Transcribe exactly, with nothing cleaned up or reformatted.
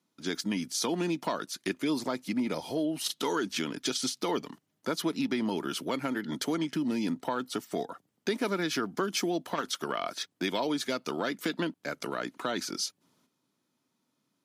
Projects need so many parts, it feels like you need a whole storage unit just to store them. That's what eBay Motors' one hundred twenty-two million parts are for. Think of it as your virtual parts garage. They've always got the right fitment at the right prices.